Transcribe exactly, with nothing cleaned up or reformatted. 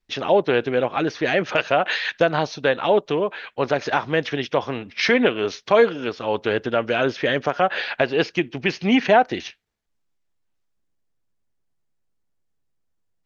ich ein Auto hätte, wäre doch alles viel einfacher. Dann hast du dein Auto und sagst, ach Mensch, wenn ich doch ein schöneres, teureres Auto hätte, dann wäre alles viel einfacher. Also es gibt, du bist nie fertig.